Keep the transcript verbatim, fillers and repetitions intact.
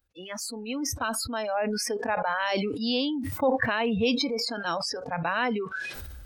em assumir um espaço maior no seu trabalho e em focar e redirecionar o seu trabalho